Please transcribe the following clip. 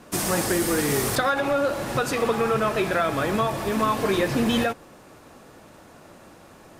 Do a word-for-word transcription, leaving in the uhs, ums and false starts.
It's my favorite. Tsaka alam mo, pansin ko pag nunood ng K-drama, yung mga, yung mga Koreans, hindi lang